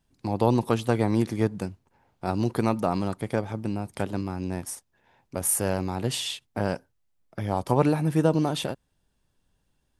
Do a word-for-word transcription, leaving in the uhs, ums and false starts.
موضوع النقاش ده جميل جدا. آه، ممكن ابدا اعمله كده كده، بحب ان انا اتكلم مع الناس. بس آه، معلش، آه، يعتبر اللي احنا فيه ده مناقشه.